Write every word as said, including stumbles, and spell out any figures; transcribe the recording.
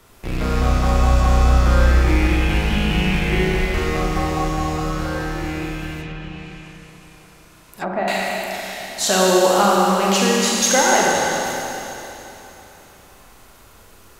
Okay. So um, make sure you subscribe.